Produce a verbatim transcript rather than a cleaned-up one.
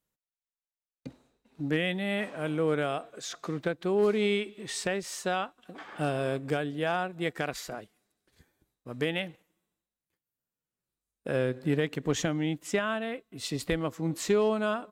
Bene, allora, scrutatori Sessa, eh, Gagliardi e Carassai. Va bene? Eh, direi che possiamo iniziare. Il sistema funziona,